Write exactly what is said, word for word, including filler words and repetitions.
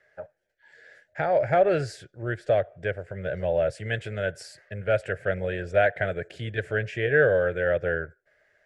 How how does Roofstock differ from the M L S? You mentioned that it's investor friendly. Is that kind of the key differentiator, or are there other